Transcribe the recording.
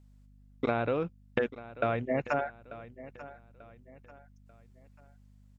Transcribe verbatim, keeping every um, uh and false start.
Claro, eh, la vaina esa, la vaina esa, la vaina esa, la vaina esa.